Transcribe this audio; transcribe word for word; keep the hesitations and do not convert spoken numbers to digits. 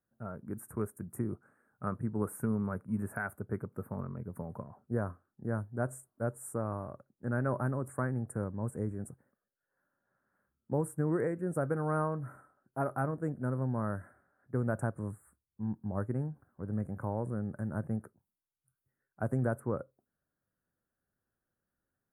uh, gets twisted too. Um, people assume like you just have to pick up the phone and make a phone call. Yeah, yeah, that's that's, uh, and I know I know it's frightening to most agents. Most newer agents I've been around, I I don't think none of them are doing that type of marketing where they're making calls, and, and I think I think that's what